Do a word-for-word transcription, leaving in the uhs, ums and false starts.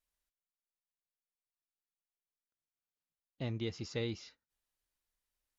En dieciséis.